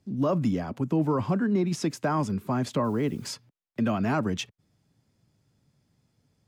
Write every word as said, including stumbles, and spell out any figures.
love the app with over one hundred eighty-six thousand five-star ratings. And on average,